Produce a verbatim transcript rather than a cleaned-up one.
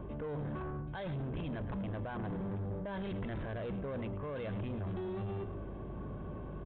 ito ay hindi napakinabangan dahil pinasara ito ni Cory Aquino.